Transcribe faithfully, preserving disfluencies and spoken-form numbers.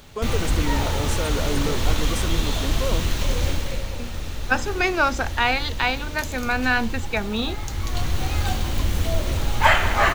¿Cuánto les terminó? O sea, ¿a, a los dos al mismo tiempo? Más o menos, a él, a él una semana antes que a mí.